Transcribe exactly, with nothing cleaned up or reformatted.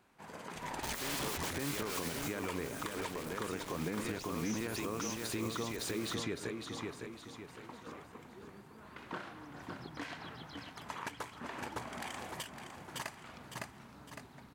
Centro Comercial Olea. Correspondencia con líneas dos, cinco, seis y siete.